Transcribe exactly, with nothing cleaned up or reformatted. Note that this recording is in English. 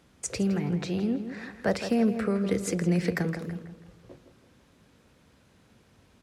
steam engine, but he improved it significantly.